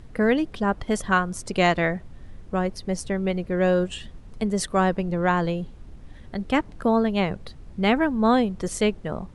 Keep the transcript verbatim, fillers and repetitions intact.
Curly clapped his hands together, writes Mister Minnigerode in describing the rally, and kept calling out, "Never mind the signal,